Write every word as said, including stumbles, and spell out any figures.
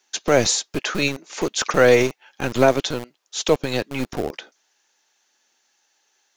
Express between Footscray and Laverton, stopping at Newport.